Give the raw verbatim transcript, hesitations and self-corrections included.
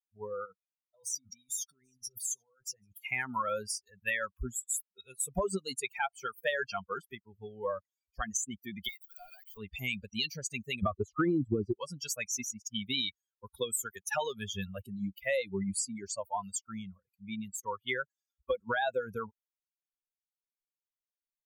were L C D screens of sorts and cameras there pers- supposedly to capture fare jumpers, people who were trying to sneak through the gates without actually paying. But the interesting thing about the screens was it wasn't just like C C T V or closed-circuit television like in the U K where you see yourself on the screen or a convenience store here, but rather there